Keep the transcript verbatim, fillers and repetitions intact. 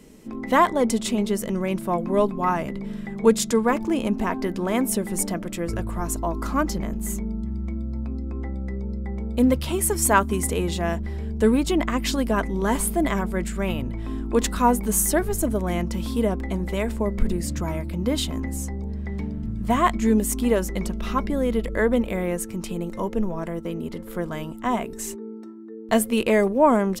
That led to changes in rainfall worldwide, which directly impacted land surface temperatures across all continents. In the case of Southeast Asia, the region actually got less than average rain, which caused the surface of the land to heat up and therefore produce drier conditions. That drew mosquitoes into populated urban areas containing open water they needed for laying eggs. As the air warmed,